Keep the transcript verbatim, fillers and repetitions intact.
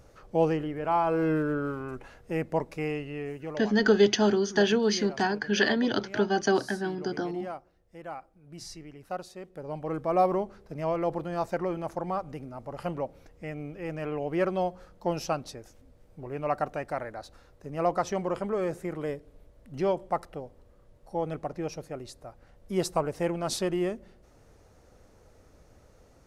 Pewnego wieczoru zdarzyło się tak, że Emil odprowadzał Ewę do domu. Perdón por el palabra, tenía la oportunidad de hacerlo de una forma digna. Por ejemplo, en, en el gobierno con Sánchez, volviendo a la carta de Carreras, tenía la ocasión, por ejemplo, de decirle: yo pacto con el Partido Socialista y establecer una serie